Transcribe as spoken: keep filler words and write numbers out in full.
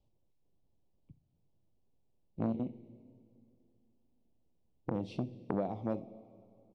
ماشي. وبقى احمد